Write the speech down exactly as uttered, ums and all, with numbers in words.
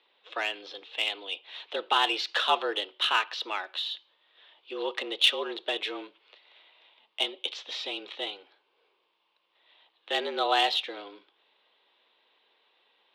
friends and family, their bodies covered in pox marks. You look in the children's bedroom, and it's the same thing. Then in the last room,